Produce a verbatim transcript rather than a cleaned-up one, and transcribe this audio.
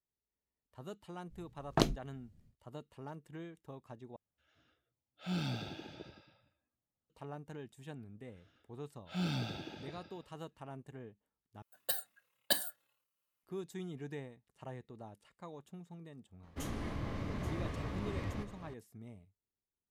다섯 탈란트 받았던 자는 다섯 탈란트를 더 가지고 탈란트를 주셨는데 보소서 내가 또 다섯 탈란트를 남... 그 주인이 이르되 잘하였도다 착하고 충성된 종아 네가 작은 일에 충성하였음에